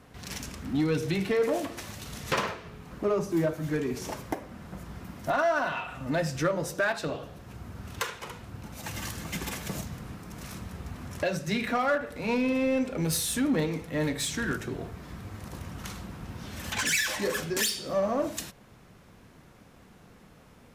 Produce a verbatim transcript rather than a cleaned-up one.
U S B cable. What else do we got for goodies? Ah, a nice Dremel spatula. S D card, and I'm assuming an extruder tool. Let's get this off.